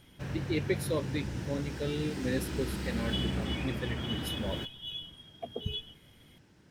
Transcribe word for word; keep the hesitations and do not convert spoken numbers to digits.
The apex of the conical meniscus cannot become infinitely small.